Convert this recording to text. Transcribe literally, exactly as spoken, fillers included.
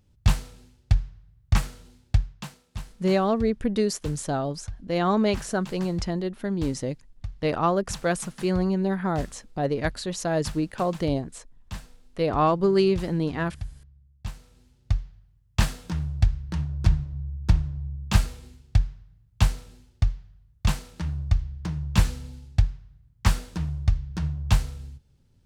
They all reproduce themselves, they all make something intended for music, they all express a feeling in their hearts by the exercise we call dance. They all believe in the after.